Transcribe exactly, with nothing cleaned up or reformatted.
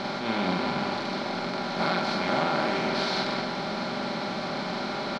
That's nice.